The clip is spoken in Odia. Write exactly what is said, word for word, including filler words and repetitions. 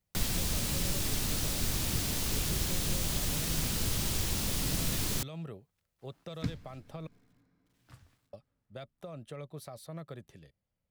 ଲମ୍ରୁ ଉତ୍ତରରେ ପାନ୍ଥ ବ୍ୟାପ୍ତ ଅଞ୍ଚଳକୁ ଶାସନ କରିଥିଲେ।